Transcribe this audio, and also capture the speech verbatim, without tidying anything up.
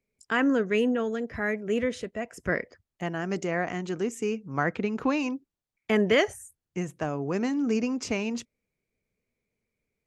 I'm Lorraine Nolan-Card, leadership expert. And I'm Adara Angelucci, marketing queen. And this is the Women Leading Change